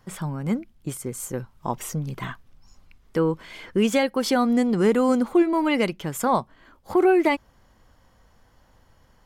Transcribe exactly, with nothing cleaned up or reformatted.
성은은 있을 수 없습니다. 또 의지할 곳이 없는 외로운 홀몸을 가리켜서 호롤당